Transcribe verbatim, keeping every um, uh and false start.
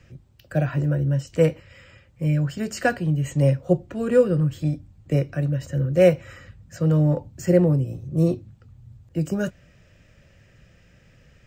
から始まりまして、えー、お昼近くにですね、北方領土の日でありましたので、そのセレモニーに行きます。